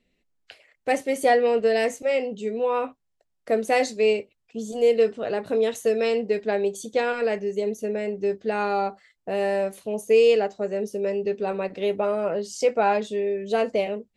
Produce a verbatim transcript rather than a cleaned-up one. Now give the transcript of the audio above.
Pas spécialement de la semaine, du mois. Comme ça, je vais cuisiner le, la première semaine de plats mexicains, la deuxième semaine de plats euh, français, la troisième semaine de plats maghrébins. Je sais pas, je, j'alterne.